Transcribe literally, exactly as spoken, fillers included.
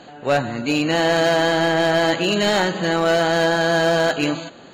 واهدنا إلى سواء